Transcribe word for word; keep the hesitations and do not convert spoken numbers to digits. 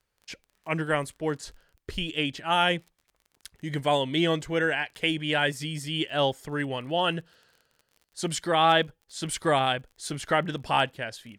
Underground Sports P H I. You can follow me on Twitter at K B I Z Z L three one one. Subscribe, subscribe, subscribe to the podcast feed.